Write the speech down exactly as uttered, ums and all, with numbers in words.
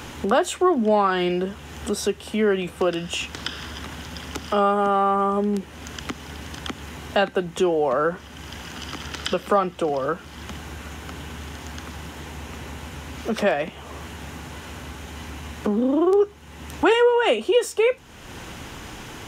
Let's rewind the security footage. Um, at the door. The front door. Okay. Wait, wait, wait. He escaped.